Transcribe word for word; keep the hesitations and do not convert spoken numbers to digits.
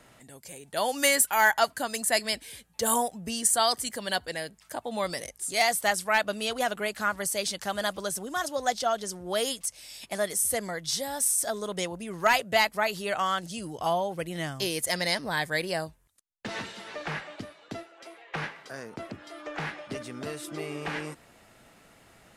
And okay, don't miss our upcoming segment, Don't Be Salty, coming up in a couple more minutes. Yes, that's right. But Mia, we have a great conversation coming up. But listen, we might as well let y'all just wait and let it simmer just a little bit. We'll be right back right here on You Already Know. It's M and M Live Radio. Hey, did you miss me?